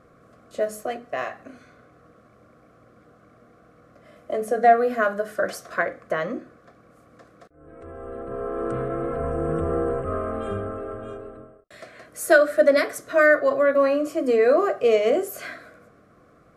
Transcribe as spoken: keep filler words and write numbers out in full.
just like that. And so there we have the first part done. So for the next part, what we're going to do is